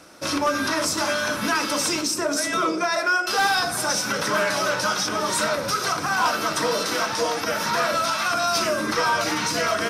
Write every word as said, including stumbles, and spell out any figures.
Kimoni gençler, Night of Sings'leri sprunga i munnen. Saçma kvällare kanske man ser. Alla tåg jag på vänner. Kimgari,